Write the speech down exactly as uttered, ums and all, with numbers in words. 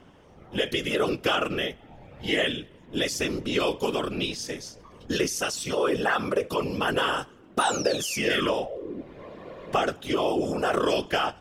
Le pidieron carne y él les envió codornices. Les sació el hambre con maná, pan del cielo. Partió una roca